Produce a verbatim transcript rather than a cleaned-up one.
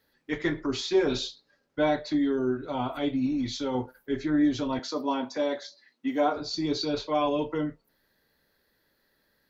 it can persist back to your uh, I D E. So if you're using like Sublime Text, you got a C S S file open,